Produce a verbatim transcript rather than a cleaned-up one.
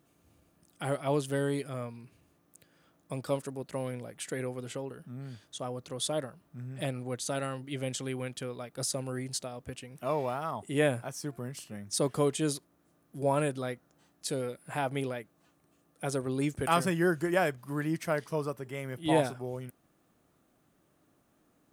I, I was very um, uncomfortable throwing like straight over the shoulder. Mm. So I would throw sidearm. Mm-hmm. And with sidearm eventually went to like a submarine style pitching. Oh, wow. Yeah. That's super interesting. So coaches wanted like to have me like as a relief pitcher. I was saying you're good. Yeah, relief, try to close out the game if yeah. possible. You know.